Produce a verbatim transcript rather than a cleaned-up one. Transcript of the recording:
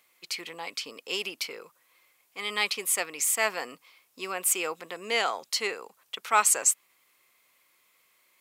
to nineteen eighty-two. And in nineteen seventy-seven, U N C opened a mill, too, to process.